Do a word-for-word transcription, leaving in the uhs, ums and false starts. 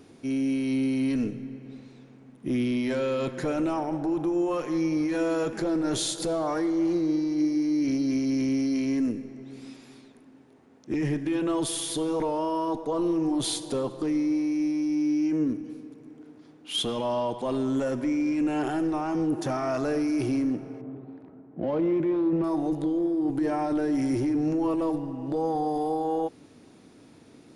إياك نعبد وإياك نستعين اهدنا الصراط المستقيم صراط الذين أنعمت عليهم غير المغضوب عليهم ولا الضالين.